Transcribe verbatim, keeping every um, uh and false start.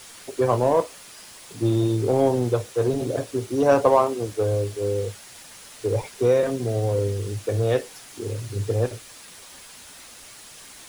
فيها نار، بيقوموا مدخلين الأكل فيها طبعا ب- ب- بإحكام وإمكانيات، بإمكانيات